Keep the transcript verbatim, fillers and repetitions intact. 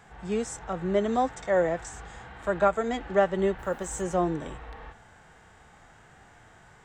Use of minimal tariffs for government revenue purposes only.